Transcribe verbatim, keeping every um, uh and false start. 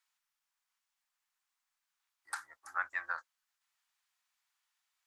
No entiendo.